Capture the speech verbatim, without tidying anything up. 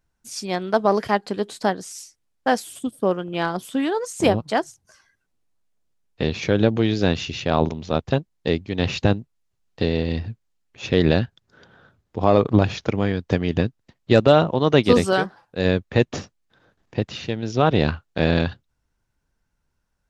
yanında balık her türlü tutarız. Da su sorun ya. Suyu nasıl Tamam. yapacağız? E, şöyle bu yüzden şişe aldım zaten. E, güneşten e, şeyle buharlaştırma yöntemiyle ya da ona da gerek yok. Tuzu. E, pet pet şişemiz var ya. e,